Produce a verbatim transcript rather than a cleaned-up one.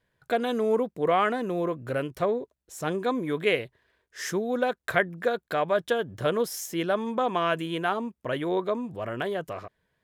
अक्कननूरुपुराणनूरुग्रन्थौ संगंयुगे शूलखड्गकवचधनुस्सिलम्बमादीनां प्रयोगं वर्णयतः।